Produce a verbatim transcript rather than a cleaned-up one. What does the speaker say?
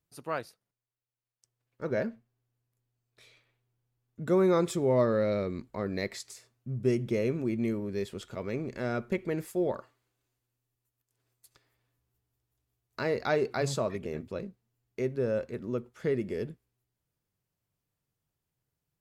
Surprise. Okay. Going on to our um, our next big game, we knew this was coming. Uh, Pikmin four. I I, I saw the gameplay. It uh it looked pretty good.